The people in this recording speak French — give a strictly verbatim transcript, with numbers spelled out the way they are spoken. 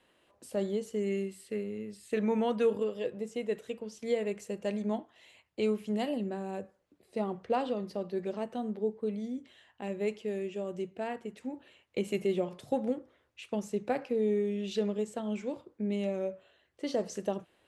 Ça y est, c'est c'est c'est le moment de re d'essayer d'être réconciliée avec cet aliment et au final, elle m'a fait un plat, genre une sorte de gratin de brocoli avec, heu, genre des pâtes et tout et c'était genre trop bon. Je pensais pas que j'aimerais ça un jour, mais heu, tu sais, j'av c'était un